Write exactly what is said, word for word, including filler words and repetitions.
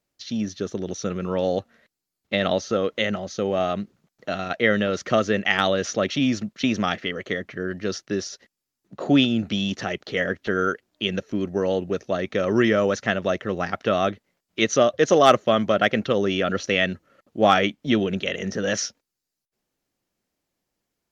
she's just a little cinnamon roll. And also, and also, um, uh, Erino's cousin Alice, like she's she's my favorite character. Just this queen bee type character in the food world with like uh, Rio as kind of like her lapdog. It's a it's a lot of fun, but I can totally understand why you wouldn't get into this.